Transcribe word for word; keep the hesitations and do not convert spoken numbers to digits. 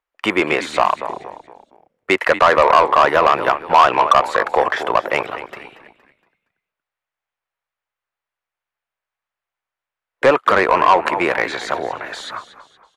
Kivimies saapuu. Pitkä taival alkaa jalan ja maailman katseet kohdistuvat Englantiin. Telkkari on auki viereisessä huoneessa.